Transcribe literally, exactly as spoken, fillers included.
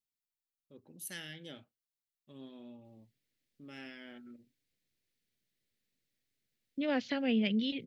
Ờ, cũng xa ấy nhở. Ờ, mà Nhưng mà sao mày lại nghĩ